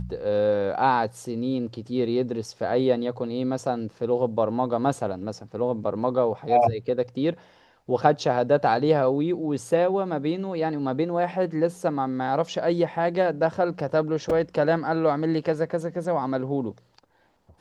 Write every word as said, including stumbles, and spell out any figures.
آه، قعد سنين كتير يدرس في ايا يكن ايه، مثلا في لغة برمجة، مثلا مثلا في لغة برمجة وحاجات اه. زي كده كتير، وخد شهادات عليها وي وساوى ما بينه يعني وما بين واحد لسه ما ما يعرفش اي حاجة، دخل كتب له شوية كلام، قال له اعمل لي كذا كذا كذا وعمله له.